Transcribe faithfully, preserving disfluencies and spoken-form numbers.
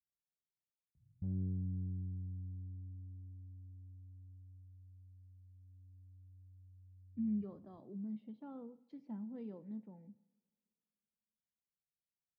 嗯，有的，我们学校之前会有那种